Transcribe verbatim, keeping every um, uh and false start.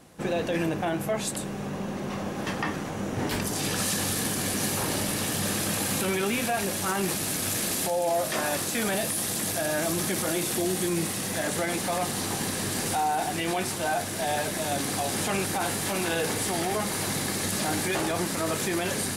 Put that down in the pan first. So I'm going to leave that in the pan for uh, two minutes. Uh, I'm looking for a nice golden uh, brown colour. Uh, and then once that, uh, um, I'll turn the pan, turn the stove over and put it in the oven for another two minutes.